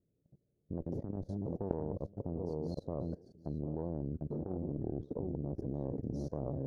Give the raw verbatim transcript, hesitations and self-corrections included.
McKenna's quarrel appoints Buck and Warren co-leaders of the North American side.